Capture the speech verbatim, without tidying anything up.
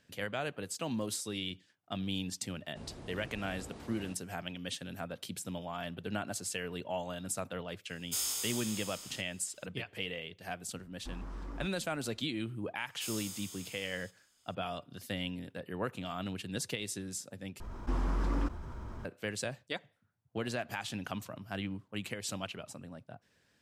care about it, but it's still mostly a means to an end. They recognize the prudence of having a mission and how that keeps them aligned, but they're not necessarily all in. It's not their life journey. They wouldn't give up the chance at a big yeah. payday to have this sort of mission. And then there's founders like you who actually deeply care about the thing that you're working on, which in this case is, I think, is that fair to say? Yeah. Where does that passion come from? How do you, why do you care so much about something like that?